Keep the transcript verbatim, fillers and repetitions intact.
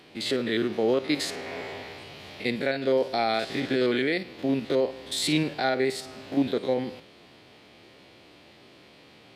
edición del Grupo Botix entrando a w w w punto sin aves punto com.